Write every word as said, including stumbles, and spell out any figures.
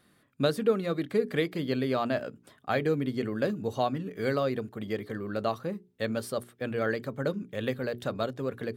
மசிடோனியாவிற்கு கிரேக்க எல்லையான ஐடோமினியில் உள்ள முகாமில் ஏழாயிரம் குடியேறிகள் உள்ளதாக எம் எஸ் எஃப் என்று அழைக்கப்படும் எல்லைகளற்ற மருத்துவர்களுக்கு